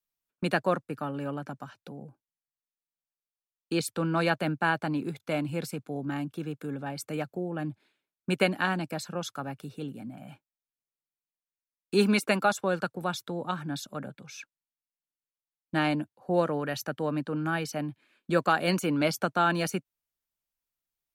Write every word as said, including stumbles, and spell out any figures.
Mitä Korppikalliolla tapahtuu? Istun nojaten päätäni yhteen Hirsipuumäen kivipylväistä ja kuulen, miten äänekäs roskaväki hiljenee. Ihmisten kasvoilta kuvastuu ahnas odotus. Näen huoruudesta tuomitun naisen, joka ensin mestataan ja sitten